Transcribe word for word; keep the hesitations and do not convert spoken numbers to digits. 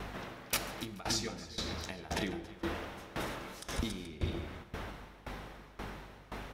invasiones en la tribu. Y